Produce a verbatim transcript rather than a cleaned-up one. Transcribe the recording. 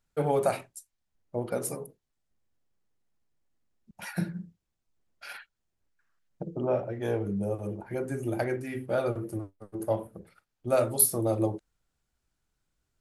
هو تحت. هو خلصان. لا جامد ده، الحاجات دي الحاجات دي فعلا بتبقى تحفة. لا بص، انا لو